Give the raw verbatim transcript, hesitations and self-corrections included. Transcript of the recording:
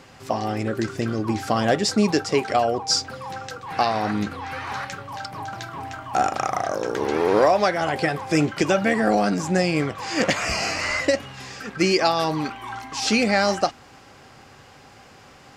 fine. Everything will be fine. I just need to take out... Um... Uh, oh my god, I can't think the bigger one's name! the, um... She has the...